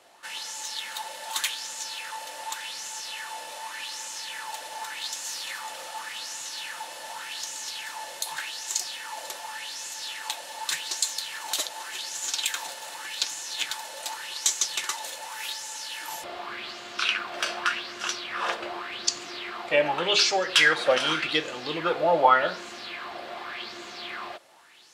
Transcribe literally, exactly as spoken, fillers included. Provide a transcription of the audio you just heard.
Okay, I'm a little short here, so I need to get a little bit more wire.